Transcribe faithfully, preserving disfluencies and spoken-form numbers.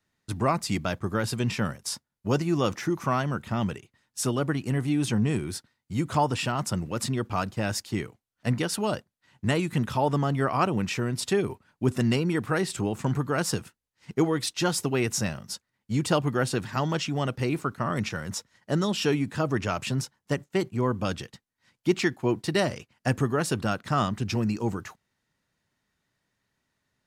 Is brought to you by Progressive Insurance. Whether you love true crime or comedy, celebrity interviews or news, you call the shots on what's in your podcast queue. And guess what? Now you can call them on your auto insurance too with the Name Your Price tool from Progressive. It works just the way it sounds. You tell Progressive how much you want to pay for car insurance, and they'll show you coverage options that fit your budget. Get your quote today at progressive dot com to join the over